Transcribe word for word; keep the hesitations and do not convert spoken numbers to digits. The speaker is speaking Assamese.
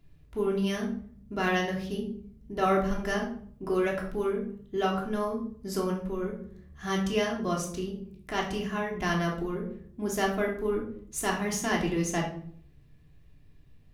পূৰ্ণিয়া, বাৰাণসী, দৰভংগা, গোৰখপুৰ, লক্ষ্ণৌ, জৌনপুৰ, হাতিয়া, বস্তি, কাটিহাৰ, দানাপুৰ, মুজাফৰপুৰ, সাহৰ্ছা আদিলৈ যায়।